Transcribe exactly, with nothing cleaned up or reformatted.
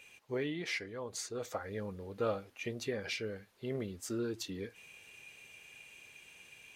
唯一使用此反应炉的军舰是伊米兹级。